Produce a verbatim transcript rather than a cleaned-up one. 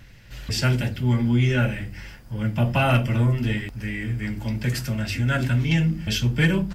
Salta estuvo imbuida de, o empapada, perdón, de, de, de un contexto nacional también, eso, pero